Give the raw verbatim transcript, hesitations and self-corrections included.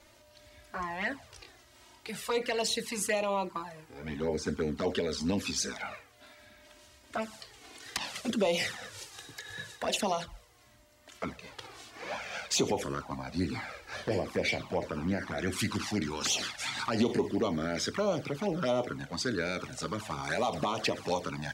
Ah, é? O que foi que elas te fizeram agora? É melhor você perguntar o que elas não fizeram. Tá. Muito bem. Pode falar. Olha aqui. Se eu vou falar com a Marília, ela fecha a porta na minha cara, eu fico furioso. Aí eu procuro a Márcia pra, pra falar, pra me aconselhar, pra desabafar. Ela bate a porta na minha